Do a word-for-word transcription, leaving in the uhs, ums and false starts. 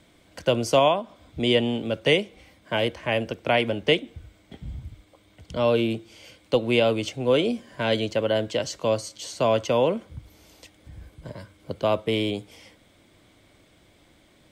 tầm gió miền mật tế hãy thèm thực trai bản tích rồi tục vì ở vị trí ngối hai những chạp đàm chả có so chốn và tòa bì